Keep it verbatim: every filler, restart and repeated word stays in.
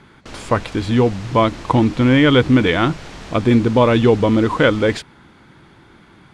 faktiskt jobba kontinuerligt med det. Att inte bara jobba med det själv.